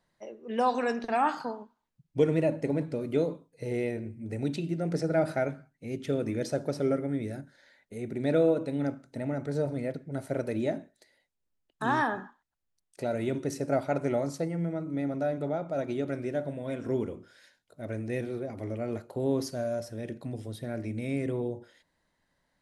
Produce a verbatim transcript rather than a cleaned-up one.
logro en trabajo? Bueno, mira, te comento, yo eh, de muy chiquitito empecé a trabajar, he hecho diversas cosas a lo largo de mi vida. Eh, primero tengo una, tenemos una empresa familiar, una ferretería, y Ah, claro, yo empecé a trabajar de los once años, me, man- me mandaba mi papá para que yo aprendiera cómo es el rubro, aprender a valorar las cosas, saber cómo funciona el dinero.